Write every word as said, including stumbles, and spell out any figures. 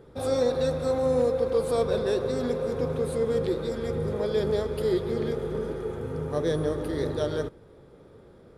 Julik,